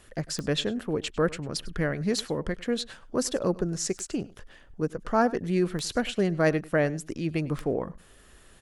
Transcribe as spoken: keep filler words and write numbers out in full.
exhibition, for which Bertram was preparing his four pictures, was to open the sixteenth, with a private view for specially invited friends the evening before.